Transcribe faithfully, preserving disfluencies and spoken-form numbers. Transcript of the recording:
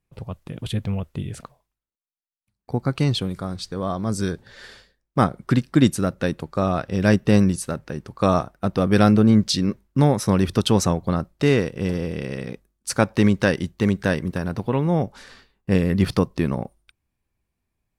とかって教えてもらっていいですか？効果検証に関しては、まず、まあ、クリック率だったりとか、えー、来店率だったりとか、あとはブランド認知のそのリフト調査を行って、えー、使ってみたい、行ってみたいみたいなところの、えー、リフトっていうのを